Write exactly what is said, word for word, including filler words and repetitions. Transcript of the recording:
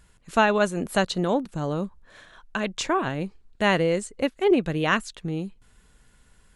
If I wasn't such an old fellow, I'd try. That is, if anybody asked me.